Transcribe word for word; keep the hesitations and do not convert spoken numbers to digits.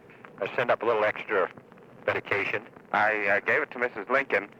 I send up a little extra medication. I uh, gave it to Missus Lincoln.